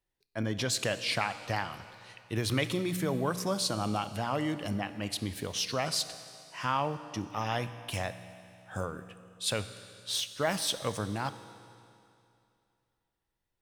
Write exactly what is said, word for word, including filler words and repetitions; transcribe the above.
and they just get shot down. It is making me feel worthless and I'm not valued, and that makes me feel stressed. How do I get heard? So stress over not